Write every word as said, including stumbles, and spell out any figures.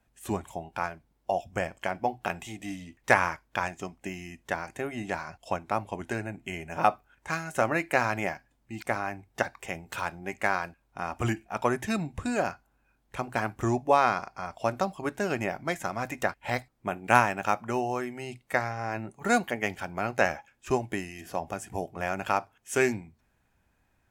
ส่วนของการออกแบบการป้องกันที่ดีจากการโจมตีจากเทคโนโลยีอย่างควอนตัมคอมพิวเตอร์นั่นเองนะครับทางสหรัฐอเมริกาเนี่ยมีการจัดแข่งขันในการผลิตอัลกอริทึมเพื่อทำการพิสูจว่าควอนตัมคอมพิวเตอร์เนี่ยไม่สามารถที่จะแฮ็กมันได้นะครับโดยมีการเริ่มการแข่งขันมาตั้งแต่ช่วงปีสองพันสิบหกแล้วนะครับซึ่ง